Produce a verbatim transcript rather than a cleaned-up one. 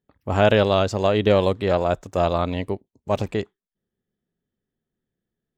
vähän erilaisella ideologialla, että täällä on niin kuin, varsinkin